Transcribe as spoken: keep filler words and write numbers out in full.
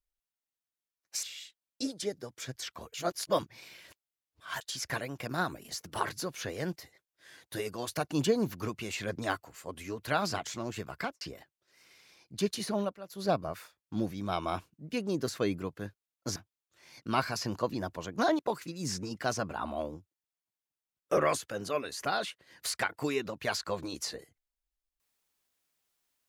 Idzie do przedszkola. Naciska rękę mamy, jest bardzo przejęty. To jego ostatni dzień w grupie średniaków. Od jutra zaczną się wakacje. Dzieci są na placu zabaw, mówi mama. Biegnij do swojej grupy. Macha synkowi na pożegnanie, po chwili znika za bramą. Rozpędzony Staś wskakuje do piaskownicy.